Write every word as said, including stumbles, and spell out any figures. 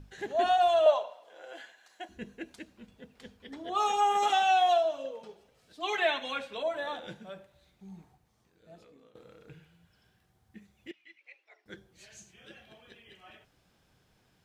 Whoa! Whoa! Slow down, boy. Slow down. Uh, ooh, that's good.